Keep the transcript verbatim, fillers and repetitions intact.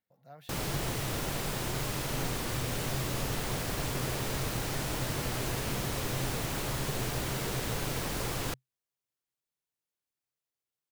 Thou shalt